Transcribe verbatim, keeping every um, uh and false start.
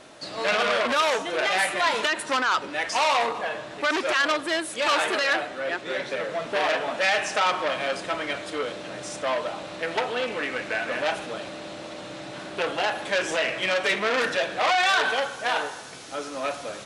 No, no, the next light. Next one up. The next oh, okay. Where McDonald's is, yeah, close to there? Right, yeah. right there. That, that stoplight, I was coming up to it and I stalled out. And what lane were you in, Batman? The left lane. The left lane. You know, they merge at... Oh, yeah! yeah. I was in the left lane.